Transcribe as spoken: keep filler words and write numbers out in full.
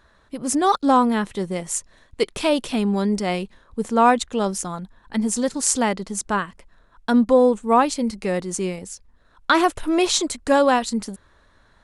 It was not long after this that Kay came one day with large gloves on and his little sled at his back, and bawled right into Gerda's ears, "I have permission to go out into the..."